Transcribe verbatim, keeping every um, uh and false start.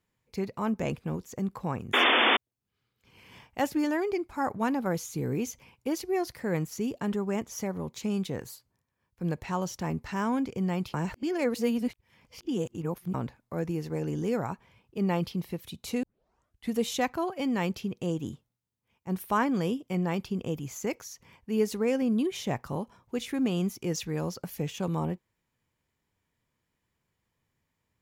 on banknotes and coins. As we learned in part one of our series, Israel's currency underwent several changes. From the Palestine pound in nineteen or the Israeli lira in nineteen fifty-two to the shekel in nineteen eighty. And finally, in nineteen eighty-six, the Israeli new shekel, which remains Israel's official monetary.